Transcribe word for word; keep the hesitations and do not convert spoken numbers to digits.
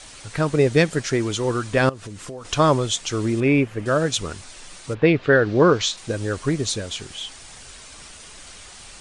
A company of infantry was ordered down from Fort Thomas to relieve the Guardsmen, but they fared worse than their predecessors.